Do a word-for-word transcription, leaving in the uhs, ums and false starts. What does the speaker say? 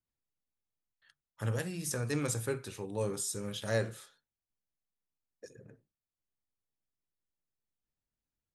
انا بقالي سنتين ما سافرتش والله، بس مش عارف.